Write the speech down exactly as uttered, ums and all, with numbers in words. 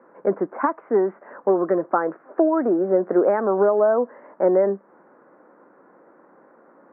into Texas, where we're going to find forties, and through Amarillo, and then